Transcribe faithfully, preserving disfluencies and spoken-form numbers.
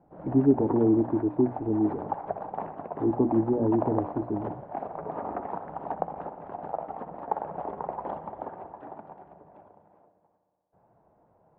bide berria ireki duzu zuzenbidean. Ohiko bidea egiten hasi zinen.